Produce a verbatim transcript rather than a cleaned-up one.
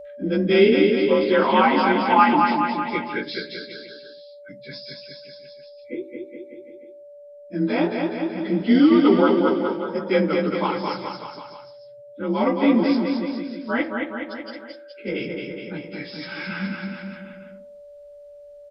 And then they close their eyes and find like this. Like this, this, this, this, this. And then you can do the work at the end of the class. There are a lot of things, right? Okay, like this.